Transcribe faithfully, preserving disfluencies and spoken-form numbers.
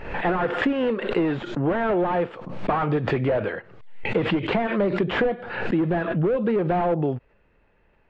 And our theme is Rare Life Bonded Together. If you can't make the trip, the event will be available